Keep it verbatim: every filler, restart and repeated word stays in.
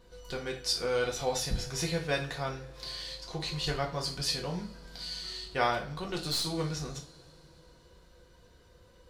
damit äh, das Haus hier ein bisschen gesichert werden kann. Jetzt gucke ich mich hier gerade mal so ein bisschen um. Ja, im Grunde ist es so, wir müssen uns